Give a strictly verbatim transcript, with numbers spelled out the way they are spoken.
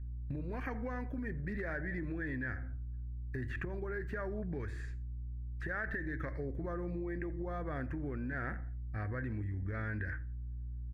Mu mwaka gwa nkumi bbiri abiri mu ena ekitongole kya U B O S kyategeka okubala omuwendo gw'abantu bonna abali mu Uganda.